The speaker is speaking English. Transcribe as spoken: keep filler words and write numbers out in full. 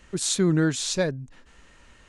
sooner said